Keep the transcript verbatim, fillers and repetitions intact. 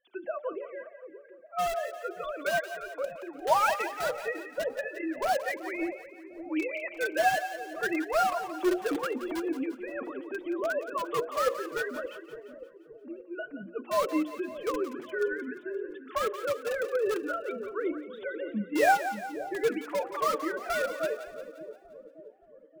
The double here. Alright, so going back to the question, why did Christians' identities? Well, I think we, we answered that pretty well. Just simply choosing new families to do life. And also Carson very much. Apologies to Joey, Mister Carson up there, but it's not a great surname. Yeah, you're gonna be called Carp your entire life.